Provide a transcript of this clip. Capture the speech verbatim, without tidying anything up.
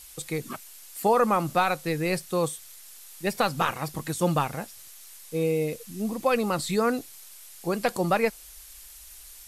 que forman parte de estos, de estas barras, porque son barras. Eh, un grupo de animación cuenta con varias